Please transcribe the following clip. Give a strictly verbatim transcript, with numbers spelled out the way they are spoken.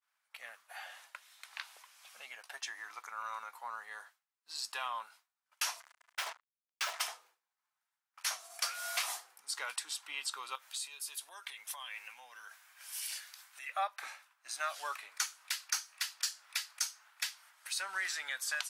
Can't. I'm gonna get a picture here looking around the corner here. This is down. It's got two speeds, goes up. See, it's, it's working fine, the motor. The up is not working. For some reason it senses